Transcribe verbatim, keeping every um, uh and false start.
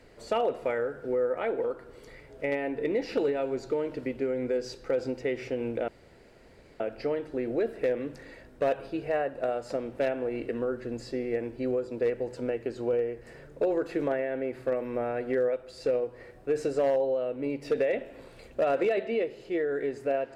Solid Fire, where I work, and initially I was going to be doing this presentation uh, uh, jointly with him, but he had uh, some family emergency and he wasn't able to make his way over to Miami from uh, Europe, so this is all uh, me today. Uh, the idea here is that